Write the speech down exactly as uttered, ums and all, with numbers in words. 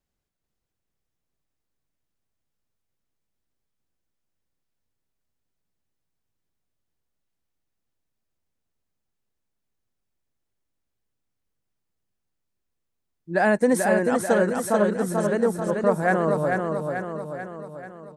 لا انا تنس، انا تنس صعب جدا بالنسبه لي، وكنت بكرهها يعني وانا صغير.